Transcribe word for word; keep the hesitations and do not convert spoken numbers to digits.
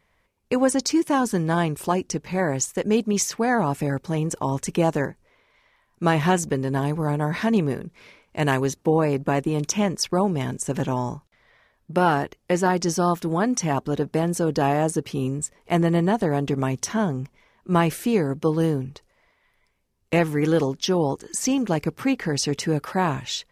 It was a two thousand nine flight to Paris that made me swear off airplanes altogether. My husband and I were on our honeymoon, and I was buoyed by the intense romance of it all. But as I dissolved one tablet of benzodiazepines and then another under my tongue, my fear ballooned. Every little jolt seemed like a precursor to a crash,